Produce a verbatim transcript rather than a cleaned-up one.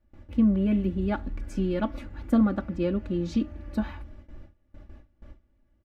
كميه اللي هي كثيره، وحتى المذاق ديالو كيجي تحفه.